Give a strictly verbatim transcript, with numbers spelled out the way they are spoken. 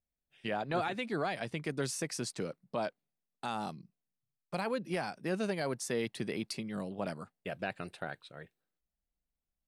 Yeah, no, I think you're right. I think there's sixes to it, but um, but I would, yeah. The other thing I would say to the eighteen year old, whatever. Yeah, back on track. Sorry.